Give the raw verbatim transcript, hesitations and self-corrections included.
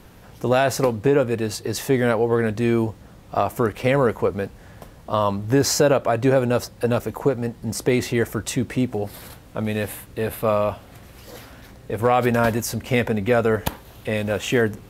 The last little bit of it is, is figuring out what we're going to do uh, for camera equipment. Um, this setup, I do have enough enough equipment and space here for two people. I mean, if if uh, if Robbie and I did some camping together and uh, shared